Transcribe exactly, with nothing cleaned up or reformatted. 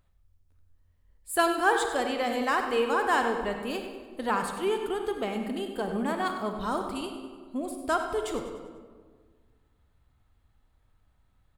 સંઘર્ષ કરી રહેલા દેવાદારો પ્રત્યે રાષ્ટ્રીયકૃત બેંકની કરુણાના અભાવથી હું સ્તબ્ધ છું.